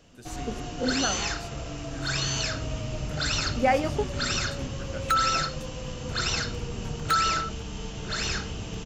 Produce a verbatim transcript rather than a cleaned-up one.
The scene. Não. E aí eu